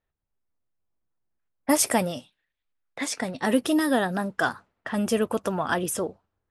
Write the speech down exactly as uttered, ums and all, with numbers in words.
確かに、確かに歩きながらなんか感じることもありそう。